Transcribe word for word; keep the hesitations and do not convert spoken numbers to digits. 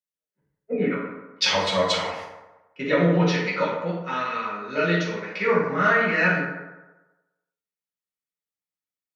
Tonino, Ciao, ciao, ciao. che diamo voce e corpo alla legione che ormai è arri